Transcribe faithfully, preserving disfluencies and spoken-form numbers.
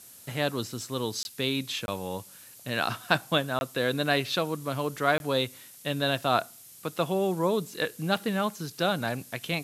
had was this little spade shovel, and I went out there, and then I shoveled my whole driveway, and then I thought, but the whole road's, nothing else is done. I'm, I can't